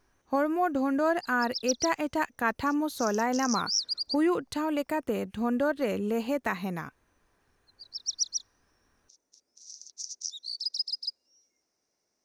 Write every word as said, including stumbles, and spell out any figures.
ᱦᱚᱲᱢᱚ ᱰᱷᱚᱸᱰᱚᱨ ᱟᱨ ᱮᱴᱟᱜ ᱮᱴᱟᱜ ᱠᱟᱴᱷᱟᱢᱳ ᱥᱚᱞᱟᱭ ᱞᱟᱢᱟ ᱦᱩᱭᱩᱜ ᱴᱷᱟᱣ ᱞᱮᱠᱟᱛᱮ ᱰᱷᱚᱸᱰᱚᱨ ᱨᱮ ᱞᱮᱦᱮ ᱛᱟᱦᱮᱸᱱᱟ ᱾